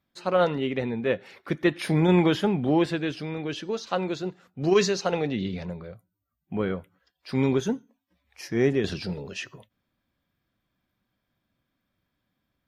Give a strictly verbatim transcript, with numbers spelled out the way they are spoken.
살아나는 얘기를 했는데 그때 죽는 것은 무엇에 대해 죽는 것이고 산 것은 무엇에 사는 건지 얘기하는 거예요. 뭐예요? 죽는 것은 죄에 대해서 죽는 것이고